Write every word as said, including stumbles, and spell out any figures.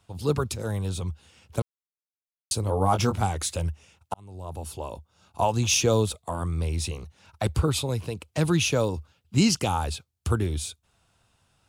of libertarianism that I listen to Roger Paxton on the Lava Flow. All these shows are amazing. I personally think every show these guys produce